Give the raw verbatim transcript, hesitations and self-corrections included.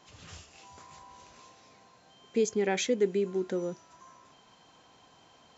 песня рашида бейбутова.